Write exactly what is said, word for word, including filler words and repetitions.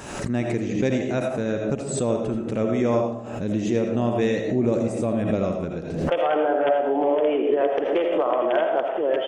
نکرش بری اف پرسا تلترویا لجیرنا و اولا اسلام بلاد ببت. طبعا بموعيد تركيز معنا